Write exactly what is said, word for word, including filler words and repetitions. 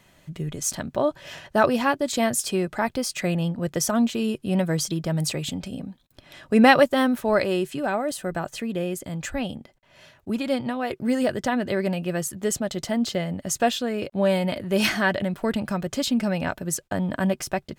Buddhist temple that we had the chance to practice training with the Sangji University demonstration team. We met with them for a few hours for about three days and trained. We didn't know it really at the time that they were going to give us this much attention, especially when they had an important competition coming up. It was an unexpected